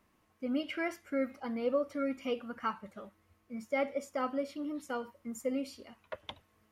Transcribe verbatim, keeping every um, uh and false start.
Demetrius proved unable to retake the capital, instead establishing himself in Seleucia.